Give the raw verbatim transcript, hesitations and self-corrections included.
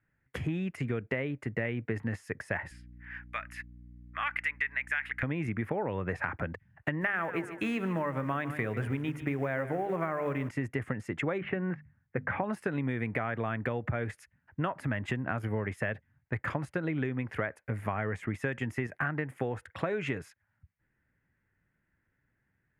key to your day-to-day business success. But marketing didn't exactly come easy before all of this happened. And now it's even more of a minefield as we need to be aware of all of our audience's different situations, the constantly moving guideline goalposts, not to mention, as we've already said, the constantly looming threat of virus resurgences and enforced closures.